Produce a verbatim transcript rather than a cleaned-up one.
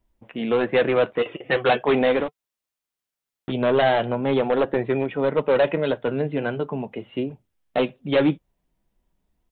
aquí lo decía arriba, tesis en blanco y negro, y no la no me llamó la atención mucho verlo, pero ahora que me la estás mencionando, como que sí. Al- ya vi